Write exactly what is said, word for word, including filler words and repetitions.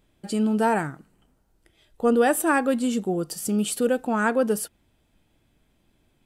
inundará. Quando essa água de esgoto se mistura com a água da